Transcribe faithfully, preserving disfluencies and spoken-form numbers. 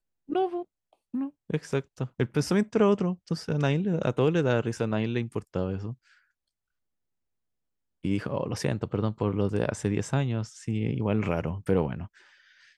No, po, no, exacto. El pensamiento era otro, entonces a nadie le- a todos le daba risa, a nadie le importaba eso. Y dijo, "Oh, lo siento, perdón por lo de hace diez años, sí, igual raro, pero bueno.